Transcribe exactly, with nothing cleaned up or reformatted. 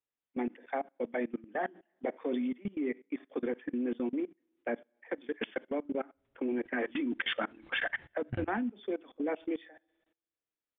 منطقه و بین الملل و کارگیری این قدرت نظامی در حفظ استقلال و تمامیت ارضی او کشور میباشد. از من به صورت خلاص میشه